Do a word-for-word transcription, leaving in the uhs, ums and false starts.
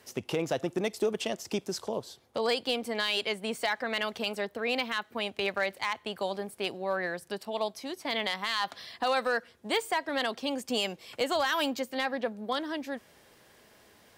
It's the Kings. I think the Knicks do have a chance to keep this close. The late game tonight is the Sacramento Kings are three and a half point favorites at the Golden State Warriors. The total two ten and a half. However, this Sacramento Kings team is allowing just an average of one hundred